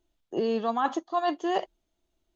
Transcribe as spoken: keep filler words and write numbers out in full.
e, romantik komedi